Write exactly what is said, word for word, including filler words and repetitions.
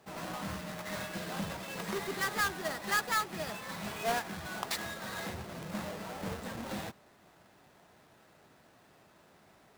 自己不要这样子，不要这样子。来。